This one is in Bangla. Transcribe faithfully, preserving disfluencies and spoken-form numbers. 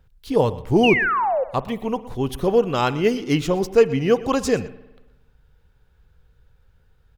কি অদ্ভুত, আপনি কোনো খোঁজ খবর না নিয়েই এই সংস্থায় বিনিয়োগ করেছেন।